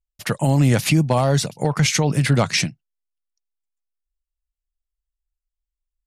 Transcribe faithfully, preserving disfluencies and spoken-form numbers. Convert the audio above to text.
after only a few bars of orchestral introduction.